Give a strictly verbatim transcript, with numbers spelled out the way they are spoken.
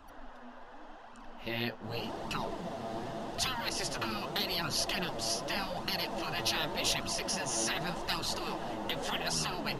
Here we go. Two races to go. Eddie Skinner still in it for the championship. Sixth and seventh, they'll still in front of Selby.